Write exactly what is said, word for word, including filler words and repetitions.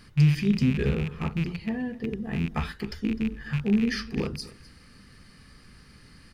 Die Viehdiebe haben die Herde in einen Bach getrieben, um die Spuren zu verfolgen.